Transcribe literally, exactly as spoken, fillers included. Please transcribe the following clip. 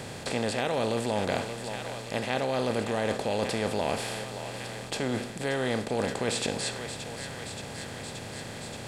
is how do I live longer? And how do I live a greater quality of life? Two very important questions.